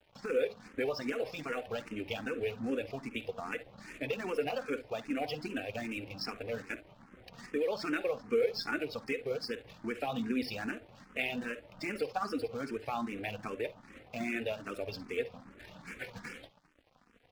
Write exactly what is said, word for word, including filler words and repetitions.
Third, there was a yellow fever outbreak in Uganda where more than forty people died. And then there was another earthquake in Argentina, again in, in South America. There were also a number of birds, hundreds of dead birds that were found in Louisiana, and uh, tens of thousands of birds were found in Manitoba, and uh, those obviously dead.